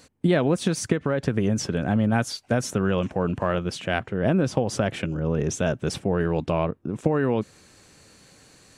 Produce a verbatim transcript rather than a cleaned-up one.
Yeah, well, let's just skip right to the incident. I mean, that's that's the real important part of this chapter and this whole section. Really, is that this four-year-old daughter, four-year-old